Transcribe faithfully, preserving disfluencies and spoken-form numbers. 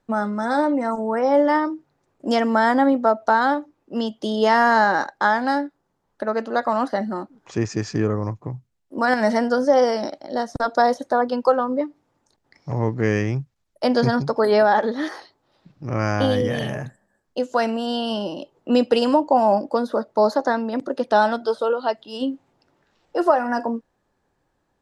mamá, mi abuela, mi hermana, mi papá, mi tía Ana, creo que tú la conoces, ¿no? Sí, sí, sí, yo la conozco. Bueno, en ese entonces la zapa esa estaba aquí en Colombia, Ok. entonces nos tocó llevarla. Ah, ya, Y, ya. y fue mi, mi primo con, con su esposa también, porque estaban los dos solos aquí, y fueron a comprar.